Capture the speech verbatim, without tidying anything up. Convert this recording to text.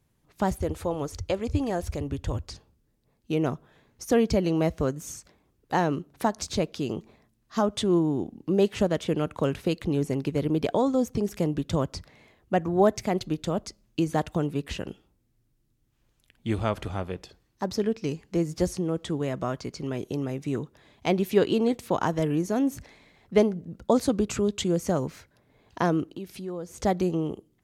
first and foremost. Everything else can be taught. You know, storytelling methods, um, fact-checking, how to make sure that you're not called fake news and give a remedy. All those things can be taught. But what can't be taught is that conviction. You have to have it. Absolutely. There's just no two way about it in my in my view. And if you're in it for other reasons, then also be true to yourself. Um, if you're studying